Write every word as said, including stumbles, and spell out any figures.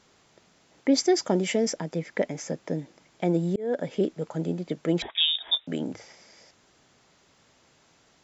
business conditions are difficult and uncertain and the year ahead will continue to bring headwinds